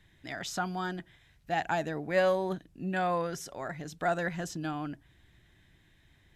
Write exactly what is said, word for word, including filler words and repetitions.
They're someone that either Will knows or his brother has known.